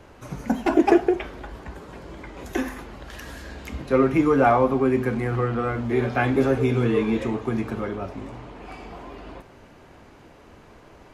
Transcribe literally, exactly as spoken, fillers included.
चलो ठीक हो जाएगा, वो तो कोई दिक्कत नहीं है, थोड़ा टाइम के साथ हील हो जाएगी चोट, कोई दिक्कत वाली बात नहीं है।